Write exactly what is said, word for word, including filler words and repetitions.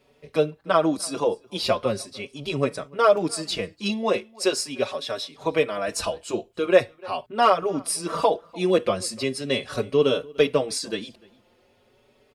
跟纳入之后一小段时间一定会涨，纳入之前因为这是一个好消息会被拿来炒作，对不对？好，纳入之后因为短时间之内很多的被动式的